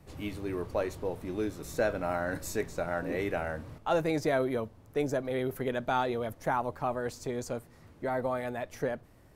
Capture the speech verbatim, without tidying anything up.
easily replaceable. If you lose a seven iron, a six iron, an eight iron. Other things, yeah, you know, things that maybe we forget about. You know, we have travel covers too. So if you are going on that trip,